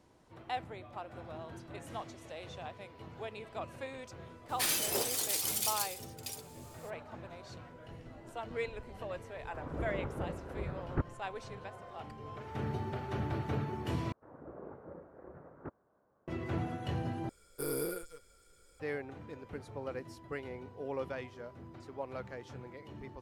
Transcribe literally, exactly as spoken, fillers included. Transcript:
Every part of the world, it's not just Asia. I think when you've got food, culture, and music combined, great combination. So I'm really looking forward to it and I'm very excited for you all. So I wish you the best of luck. They're in, in the principle that it's bringing all of Asia to one location and getting people